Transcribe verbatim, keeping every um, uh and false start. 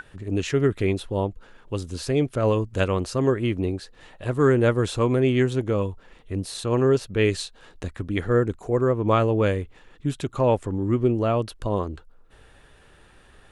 in the sugarcane swamp was the same fellow that on summer evenings, ever and ever so many years ago, in sonorous bass that could be heard a quarter of a mile away, used to call from Reuben Loud's pond.